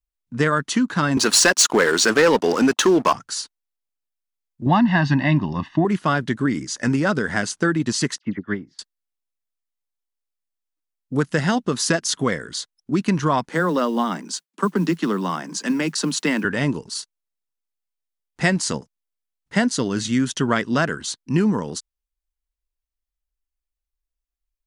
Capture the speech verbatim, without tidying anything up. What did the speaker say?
There are two kinds of set squares available in the toolbox. One has an angle of forty-five degrees and the other has thirty to sixty degrees. With the help of set squares, we can draw parallel lines, perpendicular lines, and make some standard angles. Pencil. Pencil is used to write letters, numerals,